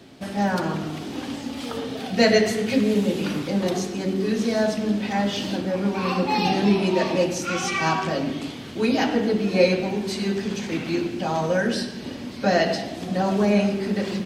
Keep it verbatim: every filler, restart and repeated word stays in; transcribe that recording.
Um, that it's the community, and it's the enthusiasm and passion of everyone in the community that makes this happen. We happen to be able to contribute dollars, but no way could it be